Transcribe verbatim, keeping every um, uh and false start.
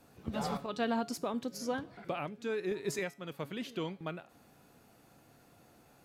Und was für Vorteile hat es, Beamter zu sein? Beamte ist erstmal eine Verpflichtung. Man